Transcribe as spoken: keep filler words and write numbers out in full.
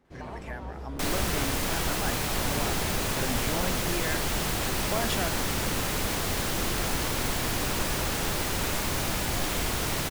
on the camera. I'm looking at the mic. The joint here. One shot.